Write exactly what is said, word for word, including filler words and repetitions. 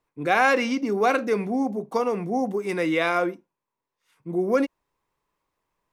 ngaari yiɗi warde mbuubu kono mbuubu ina yaawi ngu woni